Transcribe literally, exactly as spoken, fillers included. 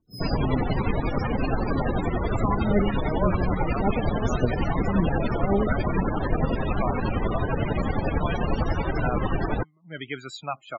Maybe gives a snapshot